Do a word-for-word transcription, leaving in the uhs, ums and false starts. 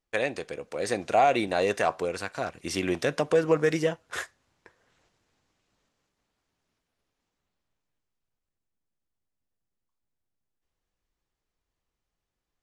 diferente, pero puedes entrar y nadie te va a poder sacar. Y si lo intenta, puedes volver y ya.